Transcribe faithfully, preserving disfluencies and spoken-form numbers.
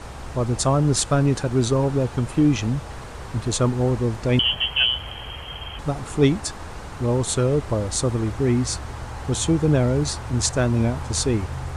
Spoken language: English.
By the time the Spaniards had resolved their confusion into some order of danger, that fleet, well served by a southerly breeze, was through the Narrows and standing out to sea.